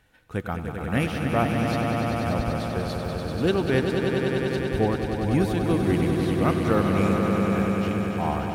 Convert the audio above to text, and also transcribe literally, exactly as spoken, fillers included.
Click on the donation buttons to help us just a little bit to support musical greetings from Germany.